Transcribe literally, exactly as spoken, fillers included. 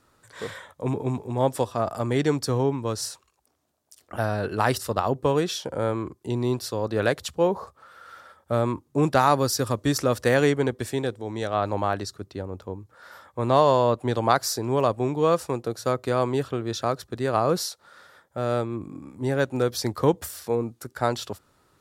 um, um, um einfach ein Medium zu haben, was äh, leicht verdaubar ist ähm, in unserer Dialektsprache ähm, und auch, was sich ein bisschen auf der Ebene befindet, wo wir auch normal diskutieren und haben. Und dann hat mir der Max in Urlaub angerufen und hat gesagt, ja Michael, wie schaut es bei dir aus? Ähm, wir hätten da etwas im Kopf und kannst du